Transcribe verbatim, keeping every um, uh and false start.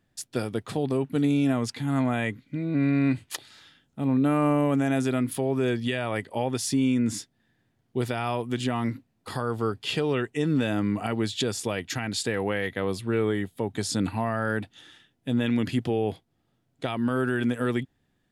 the the cold opening, I was kind of like, hmm, I don't know. And then as it unfolded, yeah, like all the scenes without the John Carver killer in them, I was just like trying to stay awake. I was really focusing hard. And then when people got murdered in the early